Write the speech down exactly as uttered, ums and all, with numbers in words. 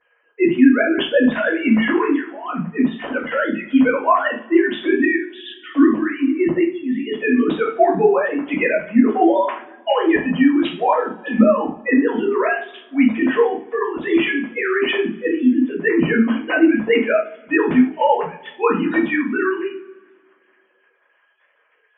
If you'd rather spend time enjoying your lawn instead of trying to keep it alive, there's good news. TruGreen is the easiest and most affordable way to get a beautiful lawn. All you have to do is water and mow, and they'll do the rest. Weed control, fertilization, aeration, and even some things you might not even think of. They'll do all of it. What you can do literally